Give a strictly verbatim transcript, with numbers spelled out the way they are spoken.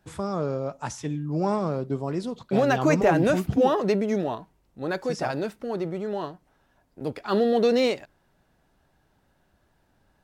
Enfin, euh, assez loin euh, devant les autres. Quand Monaco était à neuf points au début du mois. Monaco était à neuf points au début du mois. Donc, à un moment donné...